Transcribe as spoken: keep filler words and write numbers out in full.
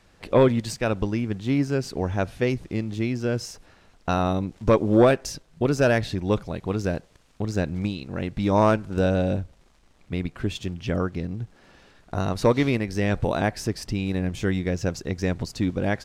oh, you just got to believe in Jesus or have faith in Jesus. Um, but what what does that actually look like? What does that what does that mean, right? Beyond the maybe Christian jargon. Um, so I'll give you an example. Acts sixteen, and I'm sure you guys have examples too, but Acts